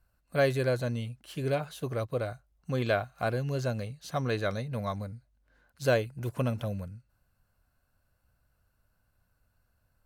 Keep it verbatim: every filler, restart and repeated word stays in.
रायजो-राजानि खिग्रा-हासुग्राफोरा मैला आरो मोजाङै सामलायजानाय नङामोन, जाय दुखुनांथावमोन।